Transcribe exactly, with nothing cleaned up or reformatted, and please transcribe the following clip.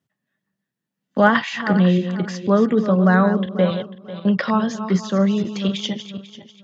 Flash grenades explode with a loud bang and cause disorientation.